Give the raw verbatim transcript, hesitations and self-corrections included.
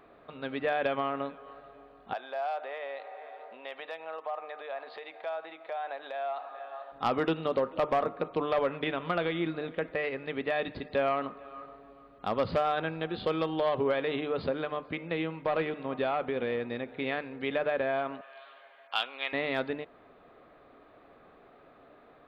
എന്ന വിചാരമാണ്. അല്ലാതെ നബിതങ്ങൾ പറഞ്ഞത് അനുസരിക്കാതിരിക്കാനല്ല, അവിടുന്ന് തൊട്ട ബർക്കത്തുള്ള വണ്ടി നമ്മളെ കയ്യിൽ നിൽക്കട്ടെ എന്ന് വിചാരിച്ചിട്ടാണ്. അവസാനം നബി സല്ലല്ലാഹു അലൈഹി വസല്ലമ പിന്നെയും പറയുന്നു, ജാബിറേ നിനക്ക് ഞാൻ വില തരാം. അങ്ങനെ അതിന്